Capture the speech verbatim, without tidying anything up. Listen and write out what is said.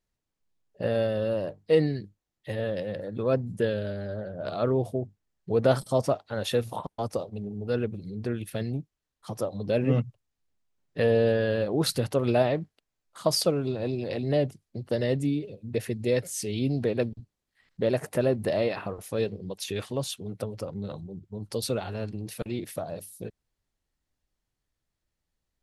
آه ان آه الواد آه اروخو، وده خطأ، انا شايفه خطأ من المدرب المدير الفني، خطأ مدرب. مم. آه واستهتار اللاعب خسر ال ال النادي. انت نادي ب- في الدقيقة تسعين بقالك بقالك ثلاث دقايق حرفيا الماتش يخلص، وانت مت- م- منتصر على الفريق في